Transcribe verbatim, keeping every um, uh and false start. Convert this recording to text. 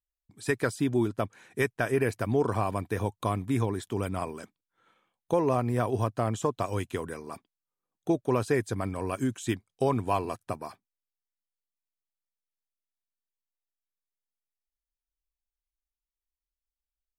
sekä sivuilta että edestä murhaavan tehokkaan vihollistulen alle. Kollaania uhataan sotaoikeudella. Kukkula seitsemän nolla yksi on vallattava.